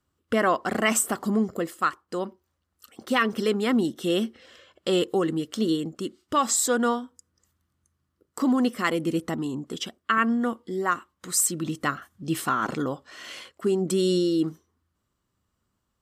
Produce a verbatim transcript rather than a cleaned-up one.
Però resta comunque il fatto che anche le mie amiche e, o le mie clienti possono comunicare direttamente, cioè hanno la possibilità di farlo. Quindi